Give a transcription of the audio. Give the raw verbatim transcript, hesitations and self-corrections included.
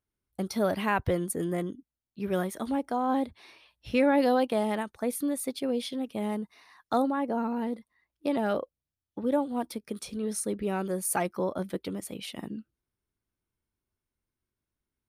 until it happens, and then you realize, "Oh my god, here I go again, I'm placed in this situation again. Oh my god." You know, we don't want to continuously be on the cycle of victimization.